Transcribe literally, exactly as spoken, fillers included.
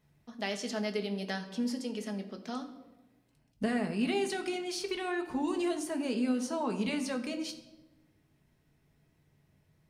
날씨 전해드립니다. 김수진 기상 리포터. 네, 이례적인 십일월 고온 현상에 이어서 이례적인 시...